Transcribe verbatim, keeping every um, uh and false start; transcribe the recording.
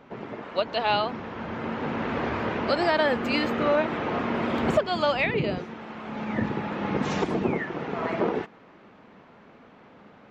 What the hell? Oh, they got an Adidas store. It's a good little area.